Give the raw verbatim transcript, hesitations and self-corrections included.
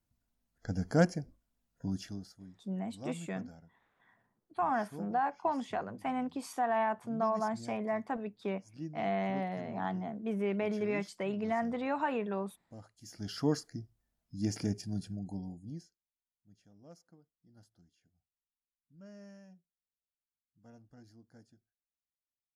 Когда Katya получила свой главный подарок. Sonrasında konuşalım. Senin kişisel hayatında olan şeyler tabii ki e, yani bizi belli bir açıda ilgilendiriyor. Hayırlı olsun. Кислой шерсткой, если оттянуть ему голову вниз, мычал ласково и настойчиво. Мэ! Баран поразил Катю.